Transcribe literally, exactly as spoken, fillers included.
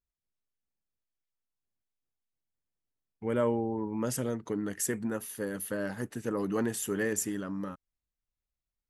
ولو مثلا كنا كسبنا في في حتة العدوان الثلاثي، لما